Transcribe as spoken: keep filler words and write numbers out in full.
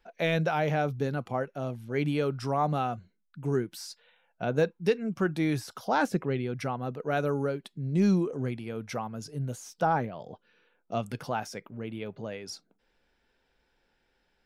and I have been a part of radio drama groups uh, that didn't produce classic radio drama, but rather wrote new radio dramas in the style of the classic radio plays.